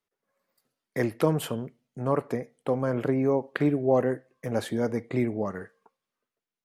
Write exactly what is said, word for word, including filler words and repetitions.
El Thompson Norte toma el río Clearwater en la ciudad de Clearwater.